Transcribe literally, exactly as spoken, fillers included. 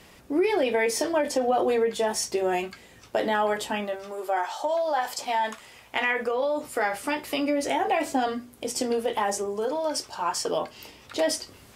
Really very similar to what we were just doing, but now we're trying to move our whole left hand, and our goal for our front fingers and our thumb is to move it as little as possible. Just